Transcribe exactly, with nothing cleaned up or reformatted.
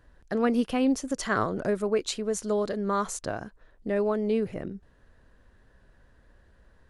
And when he came to the town over which he was lord and master, no one knew him.